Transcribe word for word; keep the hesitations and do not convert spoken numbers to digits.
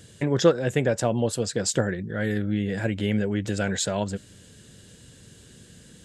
And which I think that's how most of us got started, right? We had a game that we designed ourselves.